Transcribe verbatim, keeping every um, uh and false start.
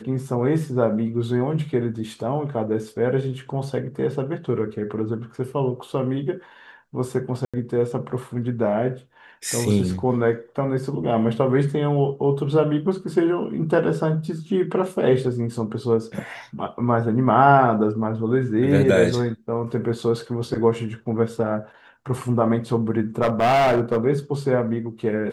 quem são esses amigos e onde que eles estão em cada esfera, a gente consegue ter essa abertura, ok? Por exemplo, que você falou com sua amiga, você consegue ter essa profundidade, então vocês se Sim. conectam nesse lugar. Mas talvez tenham o- outros amigos que sejam interessantes de ir para festas, assim, são pessoas ma- mais animadas, mais É rolezeiras, ou verdade. então tem pessoas que você gosta de conversar profundamente sobre trabalho, talvez por ser amigo que é